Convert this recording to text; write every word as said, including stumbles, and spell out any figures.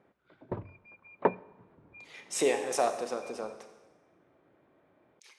Sì, esatto, esatto, esatto.